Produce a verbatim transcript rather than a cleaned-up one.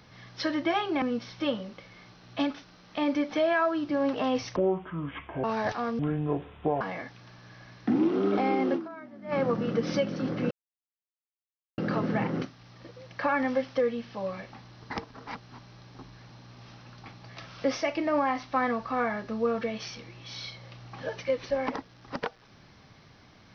So today now we've steamed, and and today I'll be doing a sports car on Ring of Fire. And the car today will be the sixty-three Corvette, car number thirty-four. The second to last final car of the World Race Series. Let's get started.